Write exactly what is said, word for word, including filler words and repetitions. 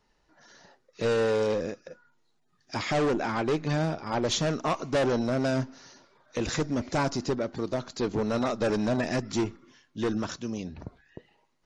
احاول اعالجها علشان اقدر ان انا الخدمة بتاعتي تبقى productive وان انا اقدر ان انا ادي للمخدومين.